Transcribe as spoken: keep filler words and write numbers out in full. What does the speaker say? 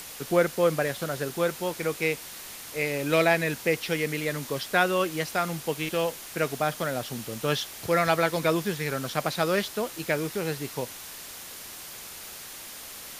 el cuerpo, en varias zonas del cuerpo. Creo que eh, Lola en el pecho y Emilia en un costado, y ya estaban un poquito preocupadas con el asunto. Entonces fueron a hablar con Caduceus y dijeron, nos ha pasado esto, y Caduceus les dijo,